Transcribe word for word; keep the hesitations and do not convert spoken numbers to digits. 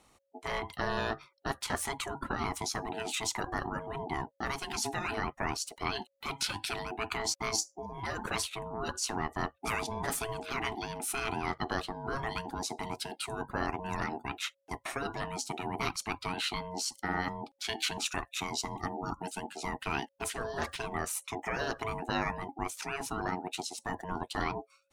that uh, I've said to acquire for somebody who's just got that one window. And I think it's a very high price to pay, particularly because there's no question whatsoever, there is nothing inherently inferior about a monolingual's ability to acquire a new language. The problem is to do with expectations and teaching structures and, and what we think is okay. If you're lucky enough to grow up in an environment where three or four languages are spoken all the time,